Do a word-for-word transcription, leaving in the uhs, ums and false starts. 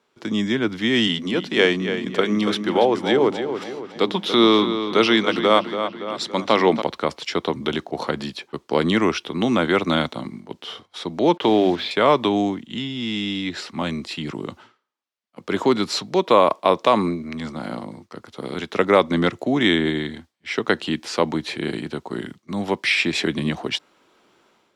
неделя-две, и нет, я это не успевал сделать. Да тут э, даже иногда с монтажом подкаста, что там далеко ходить. Планирую, что, ну, наверное, там вот в субботу сяду и смонтирую. Приходит суббота, а там, не знаю, как это, ретроградный Меркурий, еще какие-то события, и такой, ну, вообще сегодня не хочется.